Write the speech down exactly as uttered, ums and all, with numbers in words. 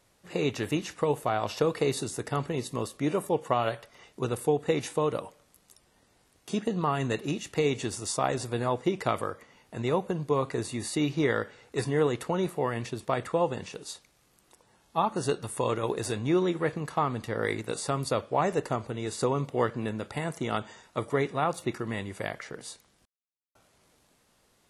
page of each profile showcases the company's most beautiful product with a full-page photo. Keep in mind that each page is the size of an L P cover, and the open book, as you see here, is nearly twenty-four inches by twelve inches. Opposite the photo is a newly written commentary that sums up why the company is so important in the pantheon of great loudspeaker manufacturers.